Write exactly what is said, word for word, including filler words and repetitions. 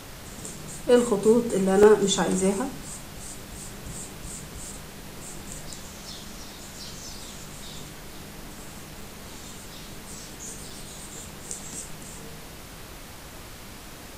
الخطوط اللي انا مش عايزاها.